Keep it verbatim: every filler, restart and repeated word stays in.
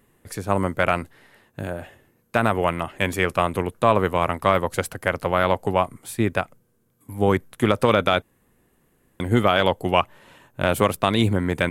Salmenperän tänä vuonna ensi-iltaan on tullut Talvivaaran kaivoksesta kertova elokuva. Siitä voit kyllä todeta, että hyvä elokuva. Suorastaan ihme, miten